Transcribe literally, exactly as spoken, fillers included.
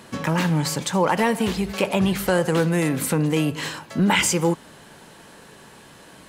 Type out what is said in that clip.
glamorous at all. I don't think you could get any further removed from the massive